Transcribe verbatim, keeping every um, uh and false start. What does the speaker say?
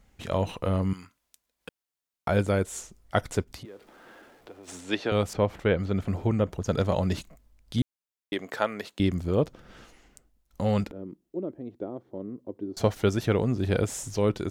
auch ähm, allseits akzeptiert, dass es sichere Software im Sinne von hundert Prozent einfach auch nicht geben kann, nicht geben wird. Und ähm, unabhängig davon, ob diese Software sicher oder unsicher ist, sollte es